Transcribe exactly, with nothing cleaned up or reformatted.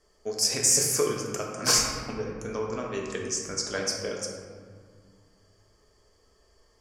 motsägelsefullt att den, om det inte nådde någon vidare lista, skulle ha inspirerats.